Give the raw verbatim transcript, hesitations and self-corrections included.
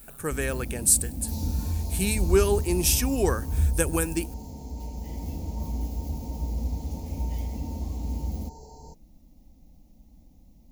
prevail against it. He will ensure that when the